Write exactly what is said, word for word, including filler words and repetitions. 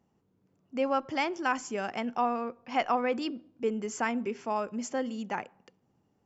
they were planned last year and or had already been designed before Mister Lee died